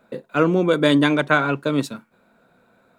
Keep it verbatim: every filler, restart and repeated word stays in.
almuɓe ɓe njangata alkamisa